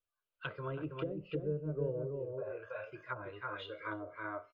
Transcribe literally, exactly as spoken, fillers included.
Ac mae ugain llyfr ar ôl i'r ferch allu cael ei haf.